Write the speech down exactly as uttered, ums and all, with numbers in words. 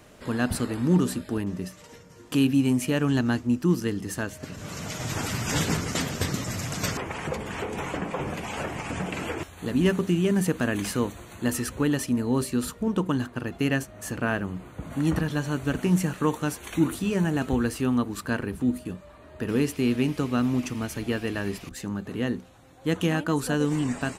colapso de muros y puentes, que evidenciaron la magnitud del desastre. La vida cotidiana se paralizó, las escuelas y negocios junto con las carreteras cerraron, mientras las advertencias rojas urgían a la población a buscar refugio. Pero este evento va mucho más allá de la destrucción material, ya que ha causado un impacto